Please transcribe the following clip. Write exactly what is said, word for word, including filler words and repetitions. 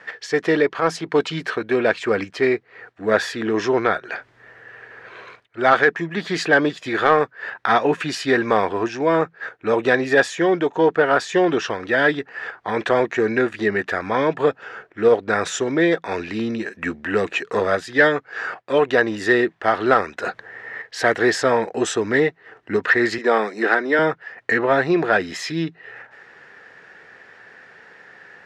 C'étaient les principaux titres de l'actualité. Voici le journal. La République islamique d'Iran a officiellement rejoint l'Organisation de coopération de Shanghai en tant que neuvième État membre lors d'un sommet en ligne du bloc eurasien organisé par l'Inde. S'adressant au sommet, le président iranien Ebrahim Raïssi